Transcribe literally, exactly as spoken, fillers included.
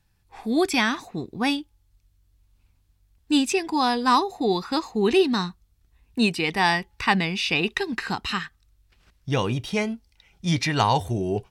狐假虎威。你见过老虎和狐狸吗？你觉得它们谁更可怕？有一天，一只老虎